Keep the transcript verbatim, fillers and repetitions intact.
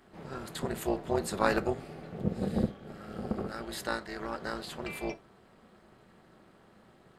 Uh, twenty-four points available. Uh, how we stand here right now is twenty-four